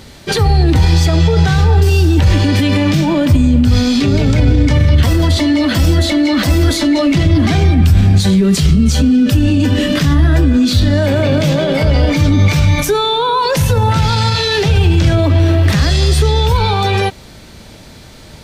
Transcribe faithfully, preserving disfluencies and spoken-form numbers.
想不到你又推开我的门，还有什么？还有什么？还有什么怨恨？只有轻轻地叹一声。总算没有看错。